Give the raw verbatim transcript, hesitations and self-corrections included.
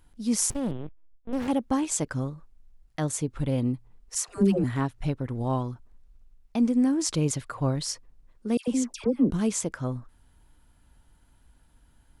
You see, you had a bicycle, Elsie put in, smoothing the half-papered wall. And in those days, of course, ladies didn't bicycle.